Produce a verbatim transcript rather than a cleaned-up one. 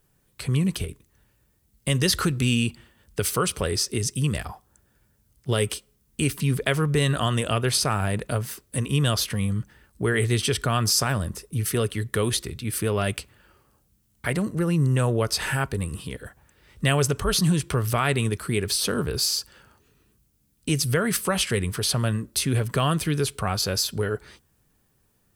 Communicate. And this could be the first place is email. Like if you've ever been on the other side of an email stream where it has just gone silent, you feel like you're ghosted. You feel like, I don't really know what's happening here. Now, as the person who's providing the creative service, it's very frustrating for someone to have gone through this process where